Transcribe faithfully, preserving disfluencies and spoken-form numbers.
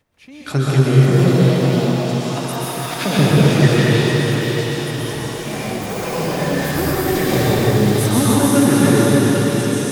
関係ない。